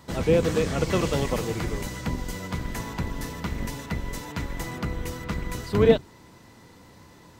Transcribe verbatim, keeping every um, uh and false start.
അദ്ദേഹത്തിന്റെ അടുത്ത വൃത്തങ്ങൾ പറഞ്ഞിരിക്കുന്നത്. സൂര്യ